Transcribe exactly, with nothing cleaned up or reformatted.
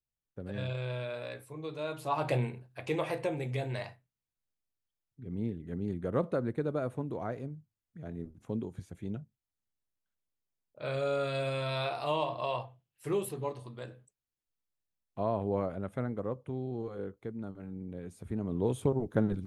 تمام. آه الفندق ده بصراحة كان أكنه حتة من الجنة يعني. جميل جميل. جربت قبل كده بقى فندق عائم، يعني فندق في السفينة؟ آه آه آه فلوس برضه خد بالك. اه، هو انا فعلا جربته. ركبنا من السفينة من الأقصر، وكان